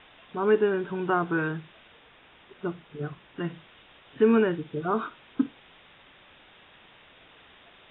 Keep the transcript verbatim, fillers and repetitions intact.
마음에 드는 정답을 주셨군요. 네, 질문해 주세요.